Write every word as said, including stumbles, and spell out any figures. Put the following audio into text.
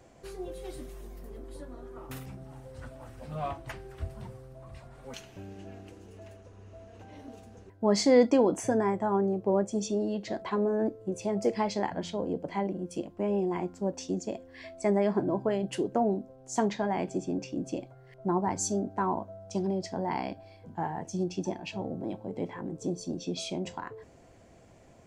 视力确实肯定不是很好。是吧？我是第五次来到尼泊尔进行医诊，他们以前最开始来的时候也不太理解，不愿意来做体检，现在有很多会主动上车来进行体检。老百姓到健康列车来呃进行体检的时候，我们也会对他们进行一些宣传。